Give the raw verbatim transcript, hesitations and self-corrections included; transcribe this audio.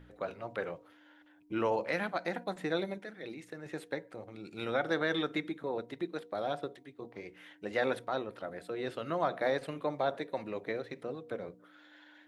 cual, ¿no? Pero lo era, ba- era considerablemente realista en ese aspecto. En lugar de ver lo típico, típico espadazo, típico que le- ya la espada lo atravesó y eso, no, acá es un combate con bloqueos y todo, pero